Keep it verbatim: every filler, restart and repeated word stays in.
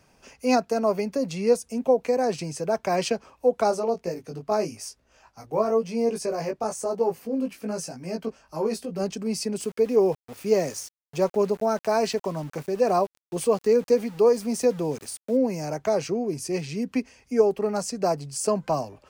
em até noventa dias em qualquer agência da Caixa ou casa lotérica do país. Agora, o dinheiro será repassado ao Fundo de Financiamento ao Estudante do Ensino Superior, o FIES. De acordo com a Caixa Econômica Federal, o sorteio teve dois vencedores, um em Aracaju, em Sergipe, e outro na cidade de São Paulo.